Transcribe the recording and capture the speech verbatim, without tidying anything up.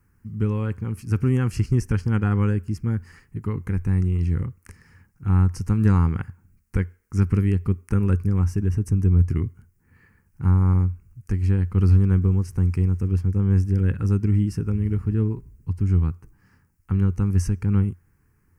bylo, jak nám, za první nám všichni strašně nadávali, jaký jsme jako kreténi, že jo. A co tam děláme? Tak za prvý jako ten let měl asi deset centimetrů. A takže jako rozhodně nebyl moc tenkej na to, aby jsme tam jezdili. A za druhý se tam někdo chodil otužovat. A měl tam vysekaný